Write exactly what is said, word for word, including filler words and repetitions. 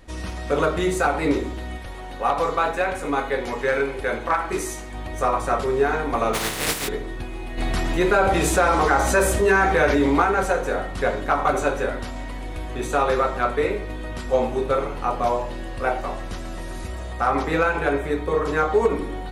Terlebih saat ini, lapor pajak semakin modern dan praktis, salah satunya melalui e-filing. Kita bisa mengaksesnya dari mana saja dan kapan saja, bisa lewat H P, komputer, atau laptop. Tampilan dan fiturnya pun